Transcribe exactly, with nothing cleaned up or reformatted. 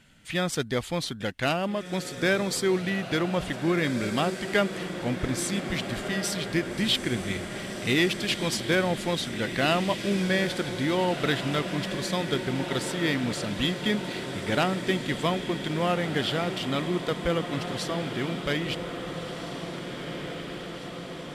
Fiança de Afonso Dhlakama consideram seu líder uma figura emblemática com princípios difíceis de descrever. Estes consideram Afonso Dhlakama um mestre de obras na construção da democracia em Moçambique e garantem que vão continuar engajados na luta pela construção de um país